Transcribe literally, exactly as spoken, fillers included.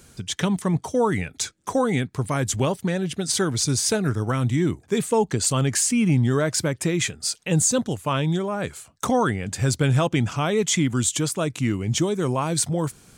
Come from Corient. Corient provides wealth management services centered around you. They focus on exceeding your expectations and simplifying your life. Corient has been helping high achievers just like you enjoy their lives more